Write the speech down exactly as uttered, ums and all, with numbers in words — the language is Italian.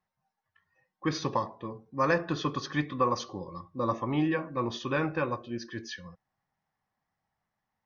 Questo patto va letto e sottoscritto dalla scuola, dalla famiglia, dallo studente all'atto di iscrizione.